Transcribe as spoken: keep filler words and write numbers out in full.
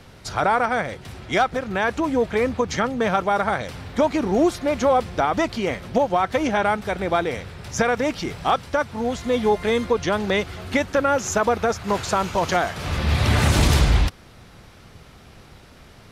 हरा रहा है या फिर नाटो यूक्रेन को जंग में हरवा रहा है, क्योंकि रूस ने जो अब दावे किए हैं वो वाकई हैरान करने वाले हैं। जरा देखिए अब तक रूस ने यूक्रेन को जंग में कितना जबरदस्त नुकसान पहुंचाया है।